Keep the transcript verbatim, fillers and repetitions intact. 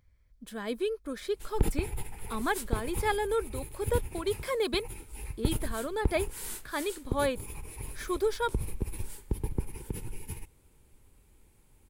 Driving প্রশিক্ষক যে আমার গাড়ি চালানোর দক্ষতার পরীক্ষা নেবেন এই ধারণাটাই খানিক ভয়ের। শুধু সব